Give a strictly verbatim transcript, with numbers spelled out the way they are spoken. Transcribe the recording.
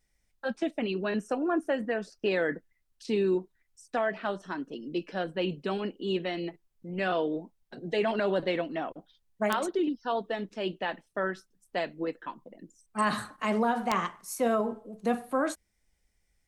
So Tiffany, when someone says they're scared to start house hunting because they don't even know, they don't know what they don't know, right. How do you help them take that first step with confidence? Uh, I love that. So the first